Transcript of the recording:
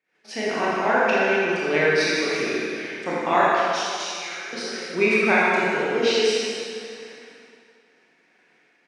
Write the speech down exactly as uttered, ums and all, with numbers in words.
On our journey with Laird Superfood, from our kitchen to yours, we've crafted delicious